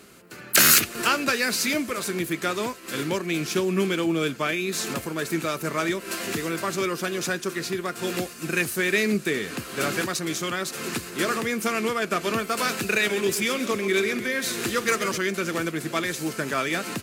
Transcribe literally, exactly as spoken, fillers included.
Anda ya siempre ha significado el morning show número uno del país, una forma distinta de hacer radio que con el paso de los años ha hecho que sirva como referente de las demás emisoras. Y ahora comienza una nueva etapa, una etapa revolución con ingredientes que yo creo que los oyentes de cuarenta principales buscan cada día.